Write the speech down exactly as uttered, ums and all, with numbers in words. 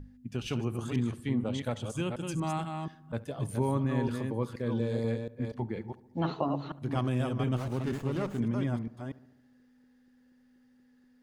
היא תרשום רווחים יפים וההשקעה תחזיר את עצמה, לתיאבון לחברות כאלה מתפוגג. נכון. וגם הרבה מהחברות הישראליות, אני מניח,